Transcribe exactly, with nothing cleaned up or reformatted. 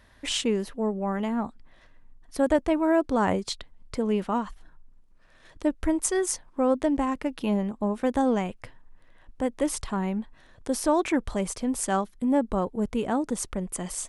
Their shoes were worn out, so that they were obliged to leave off. The princes rowed them back again over the lake, but this time the soldier placed himself in the boat with the eldest princess,